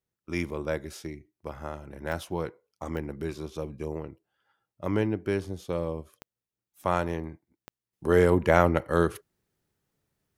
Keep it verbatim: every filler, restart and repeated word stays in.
leave a legacy behind. And that's what I'm in the business of doing. I'm in the business of finding real down to earth